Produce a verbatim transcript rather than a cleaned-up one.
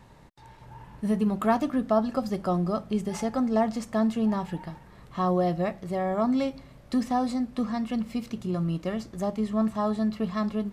The Democratic Republic of the Congo is the second largest country in Africa. However, there are only two thousand two hundred fifty kilometers, that is one thousand three hundred